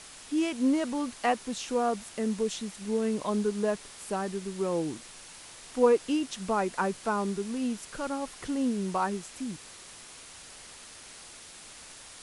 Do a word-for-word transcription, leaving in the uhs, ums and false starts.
He had nibbled at the shrubs and bushes growing on the left side of the road, for at each bite I found the leaves cut off clean by his teeth.